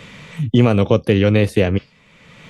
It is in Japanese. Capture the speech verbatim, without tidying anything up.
今残ってるよねん生はみ